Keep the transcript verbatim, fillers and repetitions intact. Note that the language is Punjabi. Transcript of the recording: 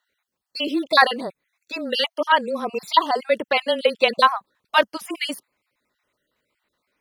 ਇਹੀ ਕਾਰਨ ਹੈ ਕਿ ਮੈਂ ਤੁਹਾਨੂੰ ਹਮੇਸ਼ਾ ਹੈਲਮਟ ਪਹਿਨਣ ਲਈ ਕਹਿੰਦਾ ਹਾਂ, ਪਰ ਤੁਸੀਂ ਨਹੀਂ।